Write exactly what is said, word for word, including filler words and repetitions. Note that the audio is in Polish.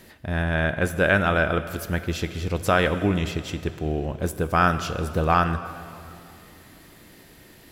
S D N, ale, ale powiedzmy jakieś, jakieś rodzaje ogólnie sieci typu S D WAN czy S D LAN.